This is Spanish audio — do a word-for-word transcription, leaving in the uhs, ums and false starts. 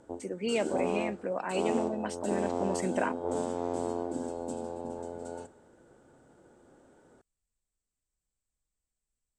cirugía, por ejemplo, ahí yo me voy más o menos como centrado.